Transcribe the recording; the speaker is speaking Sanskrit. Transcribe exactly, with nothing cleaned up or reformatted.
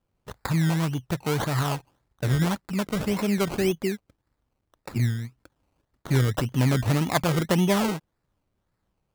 कथं मम वित्तकोशः ऋणात्मकशेषं दर्शयति? किं केनचित् मम धनम् अपहृतं वा?